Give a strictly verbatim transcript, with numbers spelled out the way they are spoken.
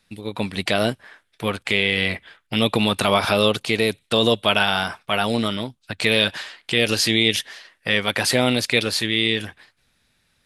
un poco complicada porque uno como trabajador quiere todo para, para uno, ¿no? O sea, quiere, quiere recibir eh, vacaciones, quiere recibir